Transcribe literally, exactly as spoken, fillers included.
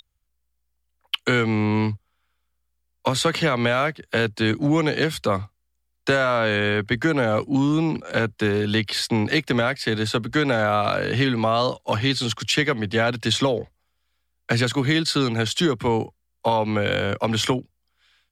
Øhm, og så kan jeg mærke, at øh, ugerne efter, der øh, begynder jeg, uden at øh, lægge sådan ægte mærke til det, så begynder jeg øh, helt meget at hele tiden skulle tjekke, om mit hjerte det slår. Altså, jeg skulle hele tiden have styr på, om, øh, om det slog.